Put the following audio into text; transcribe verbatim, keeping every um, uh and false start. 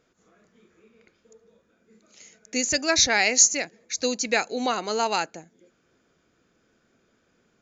ты соглашаешься что у тебя ума маловато